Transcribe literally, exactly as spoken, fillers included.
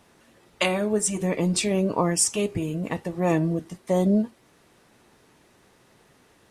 Air was either entering or escaping at the rim with the thin